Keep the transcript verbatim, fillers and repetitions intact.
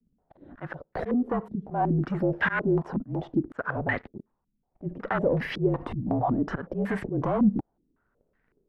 einfach grundsätzlich mal mit diesen Farben zum Einstieg zu arbeiten. Es geht also um vier Typen heute. Dieses Modell